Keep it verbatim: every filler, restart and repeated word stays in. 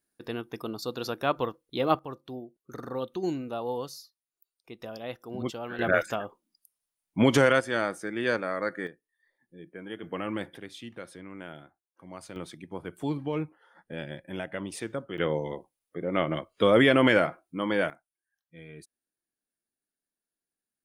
de tenerte con nosotros acá por, y además por tu rotunda voz, que te agradezco mucho haberme prestado. Muchas gracias, Elías. La verdad que eh, tendría que ponerme estrellitas en una, como hacen los equipos de fútbol, eh, en la camiseta, pero, pero no, no, todavía no me da, no me da. Eh,